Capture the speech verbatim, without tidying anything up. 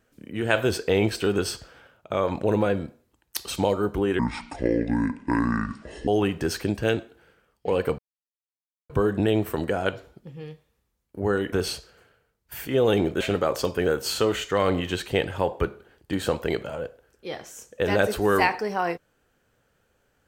you have this angst or this, um, one of my small group leaders called it a holy discontent or like a burdening from God, mm-hmm. where this feeling about something that's so strong you just can't help but do something about it. Yes. And that's, that's exactly where, how I